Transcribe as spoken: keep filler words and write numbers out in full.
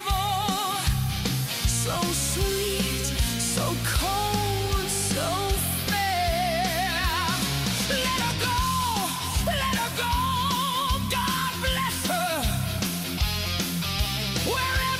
So sweet, so cold, so fair. Let her go, let her go. God bless her. Wherever